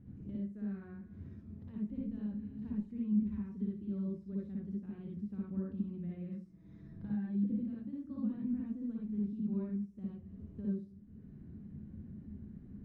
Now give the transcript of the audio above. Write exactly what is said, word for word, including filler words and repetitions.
is uh, I've picked up touchscreen capacitive fields, which have decided to stop working in Vegas. Uh, you can pick up physical button presses like the keyboards that those